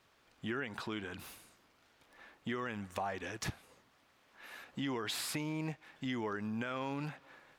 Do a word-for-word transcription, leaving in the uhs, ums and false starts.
You're included. You're invited. You are seen. You are known.